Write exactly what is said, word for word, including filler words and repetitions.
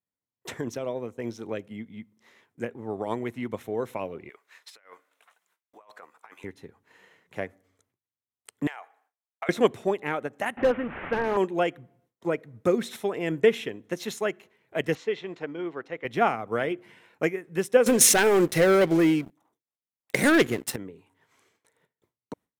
Turns out all the things that like you, you that were wrong with you before follow you. So welcome, I'm here too. Okay. Now, I just want to point out that that doesn't sound like like boastful ambition. That's just like a decision to move or take a job, right? Like this doesn't sound terribly arrogant to me.